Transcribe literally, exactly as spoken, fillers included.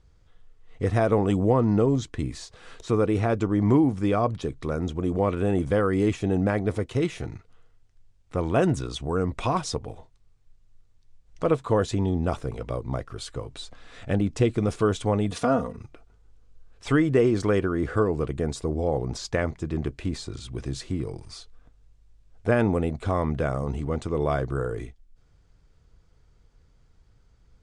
It had only one nose piece, so that he had to remove the object lens when he wanted any variation in magnification. The lenses were impossible. But of course he knew nothing about microscopes, and he'd taken the first one he'd found. Three days later he hurled it against the wall and stamped it into pieces with his heels. Then, when he'd calmed down, he went to the library.